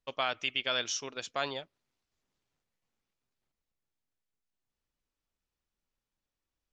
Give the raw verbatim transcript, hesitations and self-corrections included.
sopa típica del sur de España.